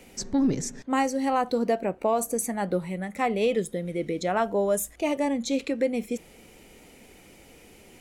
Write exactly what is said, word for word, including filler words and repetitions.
por mês. Mas o relator da proposta, senador Renan Calheiros, do M D B de Alagoas, quer garantir que o benefício